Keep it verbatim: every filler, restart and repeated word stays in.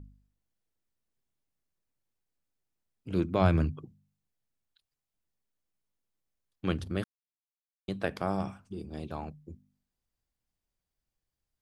รูทบอยมันเหมือนจะไม่แต่ก็หรือไงลอง